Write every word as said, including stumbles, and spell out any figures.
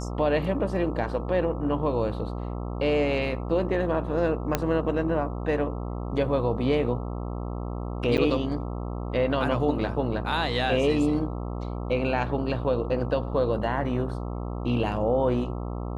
Por ejemplo, sería un caso, pero no juego esos. Eh, tú entiendes más, más o menos por dónde va, pero yo juego Viego, Kane, eh, no, ah, no, no, jungla, jungla. Ah, ya, Kane, sí, sí. En la jungla juego, en top juego Darius, Illaoi,